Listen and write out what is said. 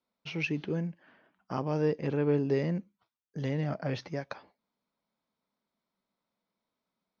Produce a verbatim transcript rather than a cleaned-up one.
Jaso zituen abade errebeldeen lehen abestiak.